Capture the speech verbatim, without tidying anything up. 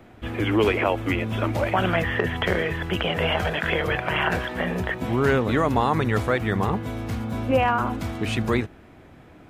has really helped me in some way. One of my sisters began to have an affair with my husband. Really? You're a mom and you're afraid of your mom? Yeah. Does she breathe?